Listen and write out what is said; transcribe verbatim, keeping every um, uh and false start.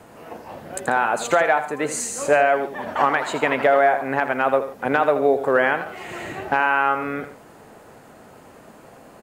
Uh, straight after this, uh, I'm actually going to go out and have another another walk around. Um,